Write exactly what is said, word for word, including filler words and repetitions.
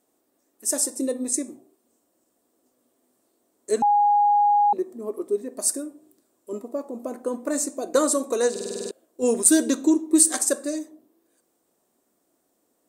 Et ça, c'est inadmissible. Et les plus hautes autorités, parce que on ne peut pas comprendre qu'un principal dans un collège aux heures de cours puisse accepter